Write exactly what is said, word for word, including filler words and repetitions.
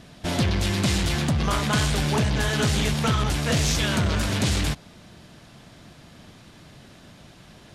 My mind's a weapon of your front affection.